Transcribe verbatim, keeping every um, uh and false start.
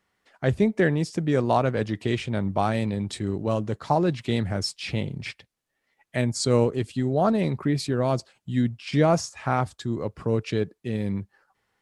I think there needs to be a lot of education and buy-in into, well, the college game has changed. And so if you want to increase your odds, you just have to approach it in